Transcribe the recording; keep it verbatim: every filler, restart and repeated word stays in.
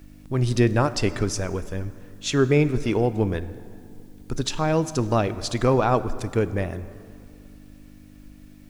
When he did not take Cosette with him, she remained with the old woman, but the child's delight was to go out with the good man.